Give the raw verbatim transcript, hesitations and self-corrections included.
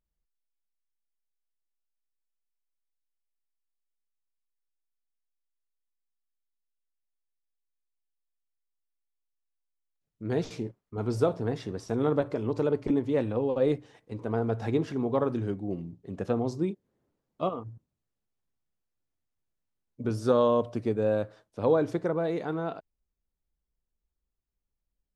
ماشي، ما بالظبط ماشي، بس اللي انا بتكلم، النقطه اللي انا بتكلم فيها اللي هو ايه، انت ما, ما تهاجمش لمجرد الهجوم، انت فاهم قصدي؟ اه بالظبط كده. فهو الفكره بقى ايه، انا